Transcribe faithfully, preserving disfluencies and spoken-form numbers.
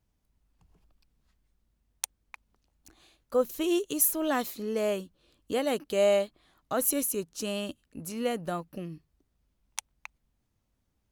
Kofi iso lafilɛi yɛlɛkɛ ɔsiesie cɛn dilɛ dɔ̃kun.